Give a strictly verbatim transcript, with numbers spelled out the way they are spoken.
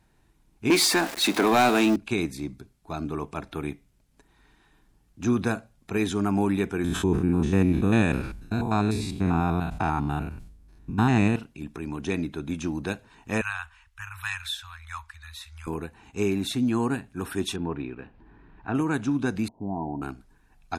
Issa si trovava in Chezib quando lo partorì. Giuda prese una moglie per il suo primogenito Er, la quale si chiamava Tamar. Ma Er, il primogenito di Giuda, era perverso agli occhi del Signore, e il Signore lo fece morire. Allora Giuda disse a Onan: a